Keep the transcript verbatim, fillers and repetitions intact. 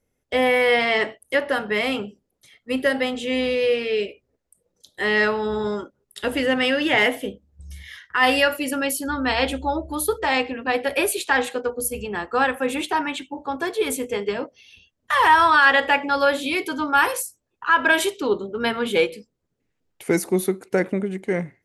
É, eu também vim também de é, um, eu fiz também o I F. Aí eu fiz o meu ensino médio com o curso técnico. Aí, tá- esse estágio que eu tô conseguindo agora foi justamente por conta disso, entendeu? É uma área de tecnologia e tudo mais, abrange tudo do mesmo jeito. Tu fez curso técnico de quê?